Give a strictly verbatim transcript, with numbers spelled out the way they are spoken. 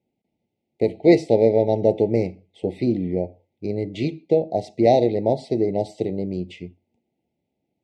Per questo aveva mandato me, suo figlio, in Egitto a spiare le mosse dei nostri nemici.